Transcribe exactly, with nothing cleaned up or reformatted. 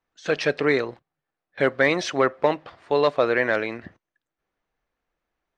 Such a thrill! Her veins were pumped full of adrenaline.